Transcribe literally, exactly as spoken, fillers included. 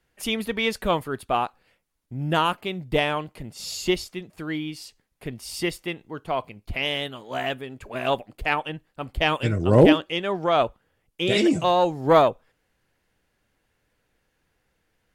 seems to be his comfort spot. Knocking down consistent threes. Consistent, we're talking ten, eleven, twelve. I'm counting. I'm counting. In a I'm row? Counting, in a row. In Damn. a row.